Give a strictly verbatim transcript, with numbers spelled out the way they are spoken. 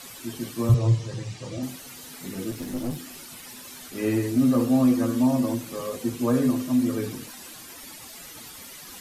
que ce soit donc les restaurants et les restaurants. Et nous avons également donc, euh, déployé l'ensemble du réseau.